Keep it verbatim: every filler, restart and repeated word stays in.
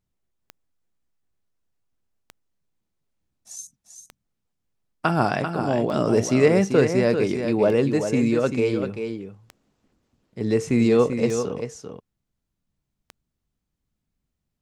Ajá, es como, bueno, decide esto, decide aquello. Igual él decidió aquello. Él decidió eso.